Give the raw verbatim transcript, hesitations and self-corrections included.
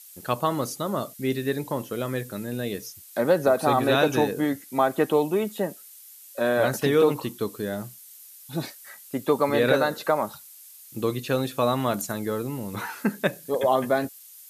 Kapanmasın ama verilerin kontrolü Amerika'nın eline geçsin. Evet zaten Yoksa Amerika güzeldi. Çok büyük market olduğu için. E, ben seviyordum TikTok... TikTok'u ya. TikTok Amerika'dan çıkamaz. Doggy Challenge falan vardı, sen gördün mü onu? Yok abi ben